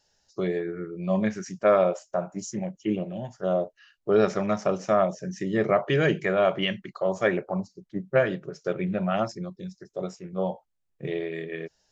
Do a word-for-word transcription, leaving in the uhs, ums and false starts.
pues no necesitas tantísimo chile, ¿no? O sea, puedes hacer una salsa sencilla y rápida y queda bien picosa y le pones tu pizza y pues te rinde más y no tienes que estar haciendo eh,